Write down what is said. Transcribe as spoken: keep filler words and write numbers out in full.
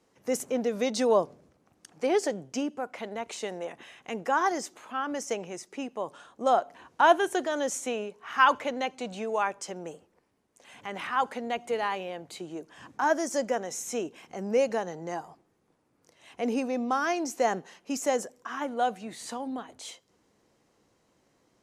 this individual, there's a deeper connection there. And God is promising his people, look, others are going to see how connected you are to me and how connected I am to you. Others are going to see, and they're going to know. And he reminds them, he says, I love you so much